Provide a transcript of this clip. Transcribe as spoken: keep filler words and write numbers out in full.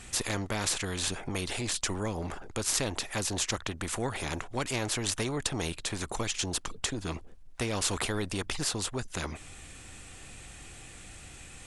Ambassadors made haste to Rome, but sent, as instructed beforehand, what answers they were to make to the questions put to them. They also carried the epistles with them.